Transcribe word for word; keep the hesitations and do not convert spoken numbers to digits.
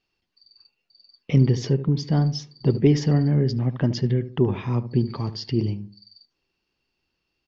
In this circumstance, the base runner is not considered to have been caught stealing.